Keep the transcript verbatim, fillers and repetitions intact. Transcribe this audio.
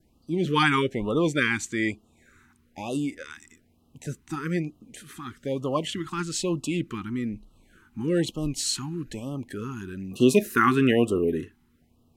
He was wide open, but it was nasty. I, uh, I mean, fuck, the, the wide receiver class is so deep, but, I mean, Moore's been so damn good. And he's a thousand yards already.